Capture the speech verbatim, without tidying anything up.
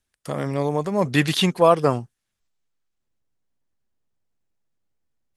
Tam emin olamadım ama B B. King vardı ama.